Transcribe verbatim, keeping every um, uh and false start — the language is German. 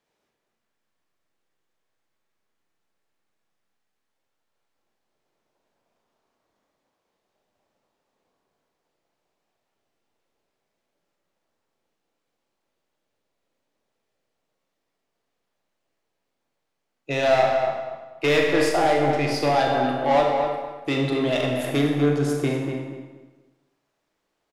Ja, gäbe es eigentlich so einen Ort, den du mir empfehlen würdest, den